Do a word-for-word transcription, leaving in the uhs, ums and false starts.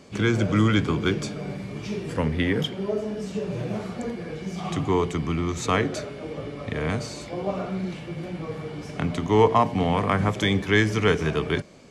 Increase the blue a little bit from here to go to blue side. Yes. And to go up more, I have to increase the red a little bit.